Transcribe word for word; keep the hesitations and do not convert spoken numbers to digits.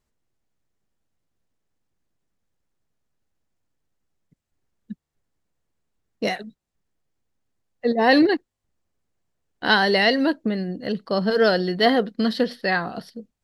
يعني لعلمك اه لعلمك من القاهرة لدهب اتناشر ساعة اصلا.